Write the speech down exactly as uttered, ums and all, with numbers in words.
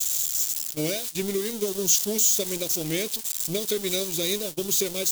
não é? Diminuímos alguns custos também da Fomento, não terminamos ainda, vamos ser mais